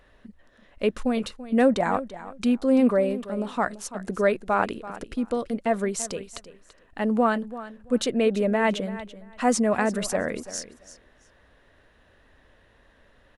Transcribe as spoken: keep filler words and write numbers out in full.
A point, no doubt, deeply engraved on the hearts of the great body of the people in every state, and one which, it may be imagined, has no adversaries.